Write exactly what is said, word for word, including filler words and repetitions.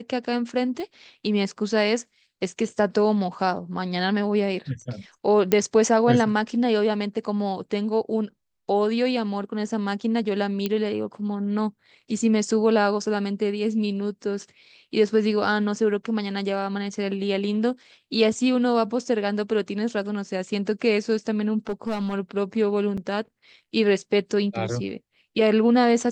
que acá enfrente y mi excusa es, es que está todo mojado, mañana me voy a ir. Exacto. O después hago en la Eso. máquina y obviamente como tengo un odio y amor con esa máquina, yo la miro y le digo como no. Y si me subo la hago solamente diez minutos y después digo, ah, no, seguro que mañana ya va a amanecer el día lindo. Y así uno va postergando, pero tienes razón, o sea, siento que eso es también un poco de amor propio, voluntad y respeto Claro. inclusive. ¿Y alguna vez has